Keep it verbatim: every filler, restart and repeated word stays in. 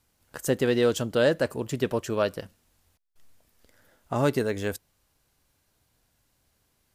chcete vedieť, o čom to je, tak určite počúvajte. Ahojte, takže